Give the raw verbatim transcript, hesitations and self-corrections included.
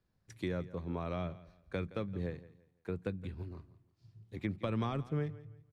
किया तो हमारा कर्तव्य है कृतज्ञ होना, लेकिन परमार्थ में